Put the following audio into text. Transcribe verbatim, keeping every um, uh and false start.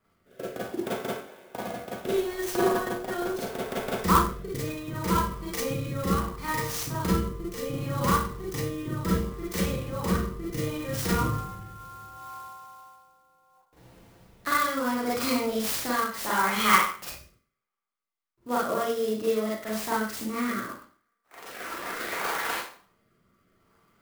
Socks or hat. What will you do with the socks now?